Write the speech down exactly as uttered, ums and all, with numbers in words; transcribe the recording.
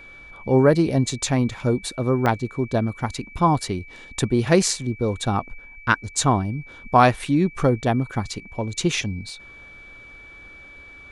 already entertained hopes of a radical Democratic Party to be hastily built up, at the time, by a few pro-democratic politicians.